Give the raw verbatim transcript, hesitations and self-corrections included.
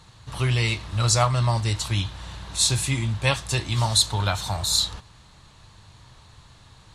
brûlés, nos armements détruits, ce fut une perte immense pour la France.